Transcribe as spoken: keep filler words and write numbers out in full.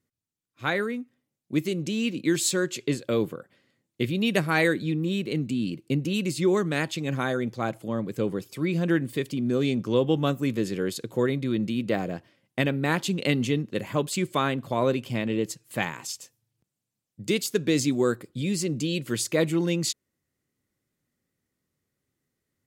Hiring? With Indeed, your search is over. If you need to hire, you need Indeed. Indeed is your matching and hiring platform with over three hundred fifty million global monthly visitors, according to Indeed data, and a matching engine that helps you find quality candidates fast. Ditch the busy work. Use Indeed for scheduling.